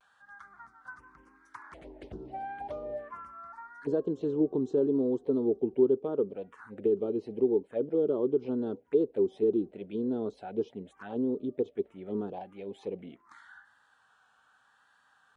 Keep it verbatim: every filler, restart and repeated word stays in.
Zatim se zvukom selimo u ustanovu kulture Parobrad, gdje je dvadeset drugog februara održana peta u seriji tribina o sadašnjem stanju i perspektivama radija u Srbiji.